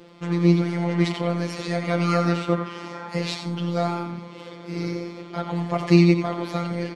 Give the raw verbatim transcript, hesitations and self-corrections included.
prohibido y hemos visto la necesidad que había de eso, es sin duda eh, para compartir y para gozar.